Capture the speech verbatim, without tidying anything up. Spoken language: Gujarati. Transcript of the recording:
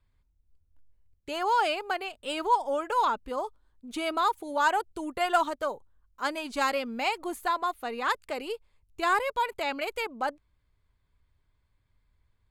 તેઓએ મને એવો ઓરડો આપ્યો જેમાં ફૂવારો તૂટેલો હતો અને જ્યારે મેં ગુસ્સામાં ફરિયાદ કરી ત્યારે પણ તેમણે તે બદલ્યું.